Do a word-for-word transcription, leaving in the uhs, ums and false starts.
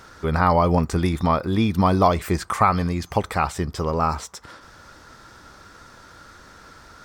and how I want to leave my lead my life is cramming these podcasts into the last